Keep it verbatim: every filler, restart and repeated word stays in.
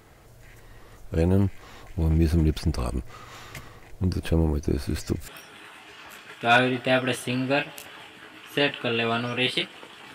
rennen, aber wir am liebsten traben. Und jetzt schauen wir mal, das ist so. તો આવી રીતે આપણે singer set કરી લેવાનું રહેશે.